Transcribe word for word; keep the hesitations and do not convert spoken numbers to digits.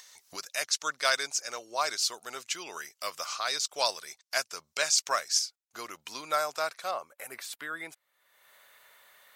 with expert guidance and a wide assortment of jewelry of the highest quality at the best price. Go to Blue Nile dot com and experience